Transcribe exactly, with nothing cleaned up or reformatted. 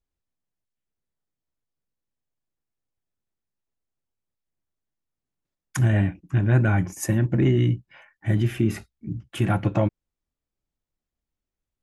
É, é verdade. Sempre é difícil tirar totalmente.